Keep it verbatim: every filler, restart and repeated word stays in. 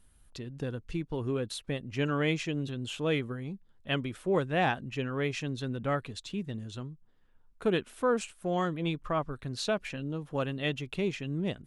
that a people who had spent generations in slavery, and before that, generations in the darkest heathenism, could at first form any proper conception of what an education meant.